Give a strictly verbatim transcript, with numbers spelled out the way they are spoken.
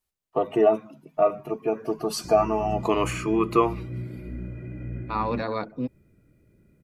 Qualche al- altro piatto toscano conosciuto? Ah, ora guarda,